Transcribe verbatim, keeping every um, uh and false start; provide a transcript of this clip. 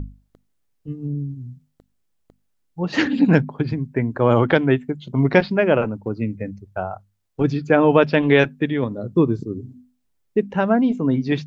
うん。おしゃれな個人店かはわかんないですけど、ちょっと昔ながらの個人店とか、おじちゃんおばちゃんがやってるような、そうです、そうです。で、たまにその移住し